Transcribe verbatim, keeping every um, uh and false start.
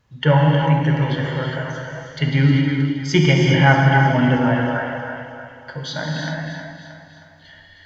Don't think that those are shortcuts. To do secant, you have to do one divided by cosine.